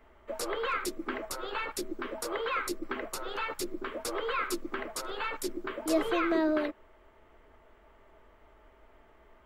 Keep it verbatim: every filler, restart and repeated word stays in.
Yo soy Mahon.